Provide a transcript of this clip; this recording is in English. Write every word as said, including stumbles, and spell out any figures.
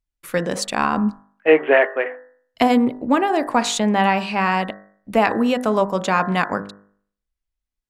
for this job. Exactly. And one other question that I had that we at the Local Job Network